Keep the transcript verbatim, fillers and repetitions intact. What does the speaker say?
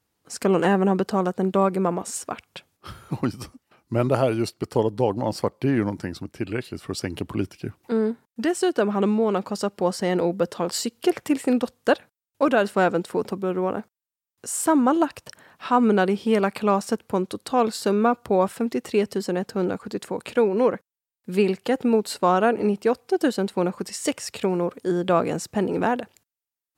ska hon även ha betalat en dagmamma svart. Men det här just betalat dagmamma svart, det är ju någonting som är tillräckligt för att sänka politiker. Mm. Dessutom hade Mona kostat på sig en obetald cykel till sin dotter. Och därför även två Toblerone. Sammanlagt hamnade hela kalaset på en totalsumma på femtiotre tusen etthundrasjuttiotvå kronor. Vilket motsvarar nittioåtta tusen tvåhundrasjuttiosex kronor i dagens penningvärde.